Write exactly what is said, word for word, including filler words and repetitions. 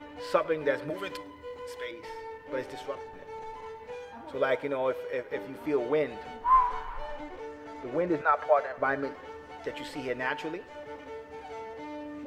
something that's moving through space, but it's disrupting it. So like, you know, if, if, if you feel wind, the wind is not part of the environment that you see here naturally.